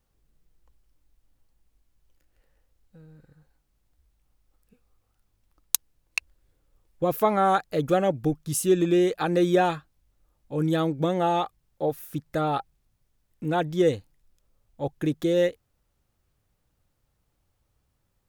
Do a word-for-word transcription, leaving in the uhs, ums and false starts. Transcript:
Wafanga ejuana bokisi lele aneya oniangbanga ofita ngadie okrike